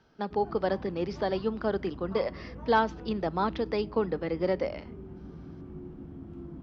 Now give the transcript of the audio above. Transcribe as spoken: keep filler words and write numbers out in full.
போக்குவரத்து நெரிசலையும் கருத்தில் கொண்டு பிளாஸ் இந்த மாற்றத்தை கொண்டு வருகிறது.